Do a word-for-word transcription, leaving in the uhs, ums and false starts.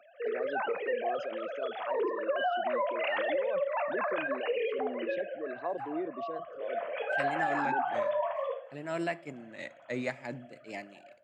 أجهزة اللابتوب مثلا يشتغل في حاجة زي الاتش بي كده، لأن هو ليه في شكل الهاردوير بشكل أكبر. خليني اقول لك خليني اقول لك ان اي حد يعني